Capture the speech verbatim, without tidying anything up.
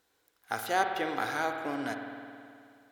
Afiapem aha akron na